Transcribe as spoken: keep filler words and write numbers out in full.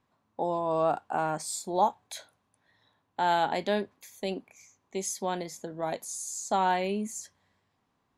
or uh, slot. Uh, I don't think this one is the right size.